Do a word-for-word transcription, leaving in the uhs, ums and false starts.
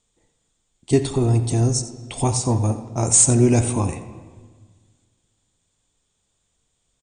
quatre-vingt-quinze, trois cent vingt à Saint-Leu-la-Forêt